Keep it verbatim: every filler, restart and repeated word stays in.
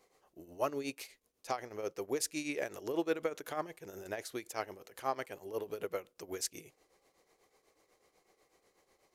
one week talking about the whiskey and a little bit about the comic, and then the next week talking about the comic and a little bit about the whiskey.